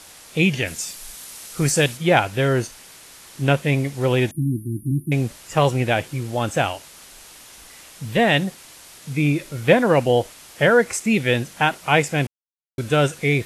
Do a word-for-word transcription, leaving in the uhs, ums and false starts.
agents who said, yeah, there's nothing related to me. Nothing tells me that he wants out. Then the venerable Eric Stevens at Iceman does a